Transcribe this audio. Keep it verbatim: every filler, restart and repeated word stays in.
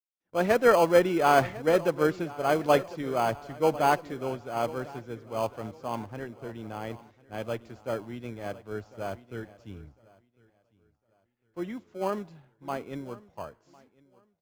Well, Heather already uh, read the verses, but I would like to uh, to go back to those uh, verses as well from Psalm one thirty-nine, and I'd like to start reading at verse uh, thirteen. For you formed my inward parts.